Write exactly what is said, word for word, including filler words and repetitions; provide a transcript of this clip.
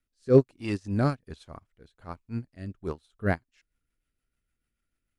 Silk is not as soft as cotton and will scratch.